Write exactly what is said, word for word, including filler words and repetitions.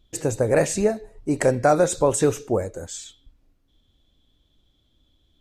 festes de Grècia i cantades pels seus poetes.